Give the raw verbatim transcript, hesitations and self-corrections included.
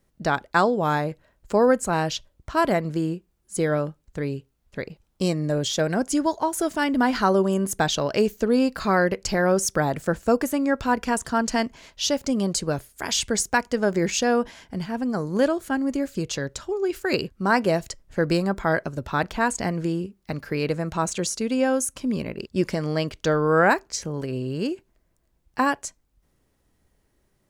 dot ly forward slash podenvy zero three three. In those show notes, you will also find my Halloween special, a three-card tarot spread for focusing your podcast content, shifting into a fresh perspective of your show, and having a little fun with your future, totally free. My gift for being a part of the Podcast Envy and Creative Imposter Studios community. You can link directly at